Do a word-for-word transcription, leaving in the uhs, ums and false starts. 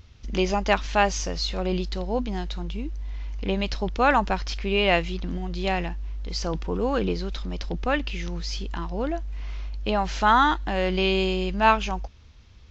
les interfaces sur les littoraux, bien entendu, les métropoles, en particulier la ville mondiale de Sao Paulo et les autres métropoles qui jouent aussi un rôle, et enfin euh, les marges en